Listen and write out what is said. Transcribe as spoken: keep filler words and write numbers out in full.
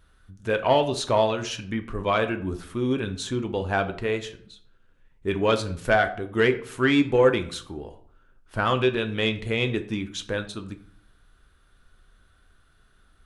that all the scholars should be provided with food and suitable habitations. It was, in fact, a great free boarding school, founded and maintained at the expense of the